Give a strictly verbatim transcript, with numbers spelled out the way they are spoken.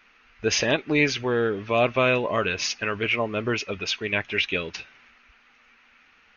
The Santleys were vaudeville artists and original members of the Screen Actors Guild.